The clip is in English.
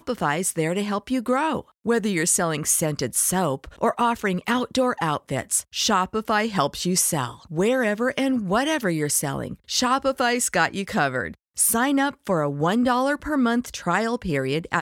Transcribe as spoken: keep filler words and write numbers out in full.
Shopify's there to help you grow. Whether you're selling scented soap or offering outdoor outfits, Shopify helps you sell. Wherever and whatever you're selling, Shopify's got you covered. Sign up for a one dollar per month trial period at